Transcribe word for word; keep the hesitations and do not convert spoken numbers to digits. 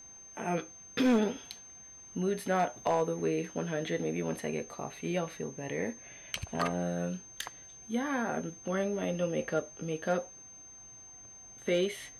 Um, mood's not all the way one hundred. Maybe once I get coffee, I'll feel better. Um, yeah, I'm wearing my no makeup makeup face